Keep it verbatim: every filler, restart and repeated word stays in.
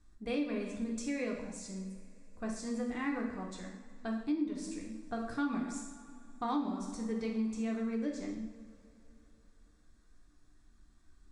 They raised material questions, questions of agriculture, of industry, of commerce, almost to the dignity of a religion.